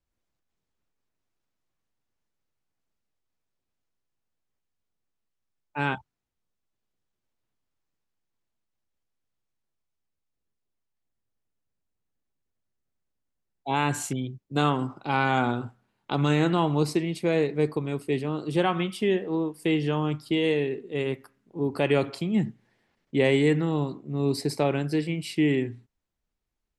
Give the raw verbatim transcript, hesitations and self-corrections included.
Ah, ah, sim. Não, a, amanhã no almoço a gente vai, vai comer o feijão. Geralmente o feijão aqui é, é o carioquinha, e aí no, nos restaurantes a gente